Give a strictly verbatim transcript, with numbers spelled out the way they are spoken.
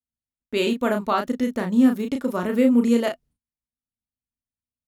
பேய் படம் பாத்துட்டு தனியா வீட்டுக்கு வரவே முடியல.